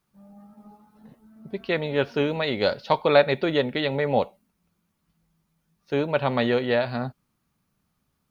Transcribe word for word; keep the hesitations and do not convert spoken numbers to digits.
พี่เกมยังจะซื้อมาอีกอะช็อกโกแลตในตู้เย็นก็ยังไม่หมดซื้อมาทำมาเยอะแยะฮะ